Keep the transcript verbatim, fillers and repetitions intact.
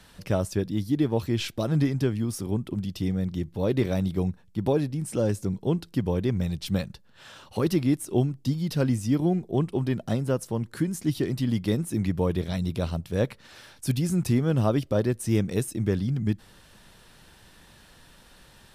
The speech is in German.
Podcast hört ihr jede Woche spannende Interviews rund um die Themen Gebäudereinigung, Gebäudedienstleistung und Gebäudemanagement. Heute geht es um Digitalisierung und um den Einsatz von künstlicher Intelligenz im Gebäudereinigerhandwerk. Zu diesen Themen habe ich bei der C M S in Berlin mit